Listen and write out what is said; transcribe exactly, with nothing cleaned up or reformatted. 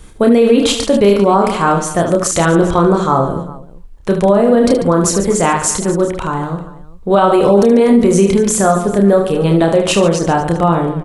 When they reached the big log house that looks down upon the hollow, the boy went at once with his axe to the woodpile, while the older man busied himself with the milking and other chores about the barn.